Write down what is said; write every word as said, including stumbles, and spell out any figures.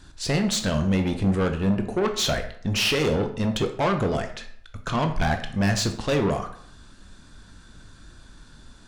Sandstone may be converted into quartzite and shale into argillite, a compact, massive clay rock.